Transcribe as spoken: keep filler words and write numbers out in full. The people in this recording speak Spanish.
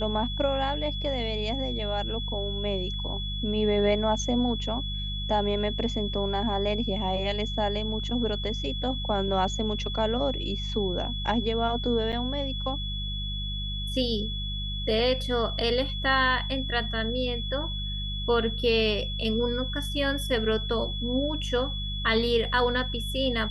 Lo más probable es que deberías de llevarlo con un médico. Mi bebé no hace mucho también me presentó unas alergias. A ella le salen muchos brotecitos cuando hace mucho calor y suda. ¿Has llevado a tu bebé a un médico? Sí, de hecho, él está en tratamiento porque en una ocasión se brotó mucho al ir a una piscina